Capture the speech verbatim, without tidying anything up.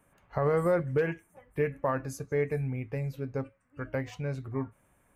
However, Bildt did participate in meetings with the protectionist group.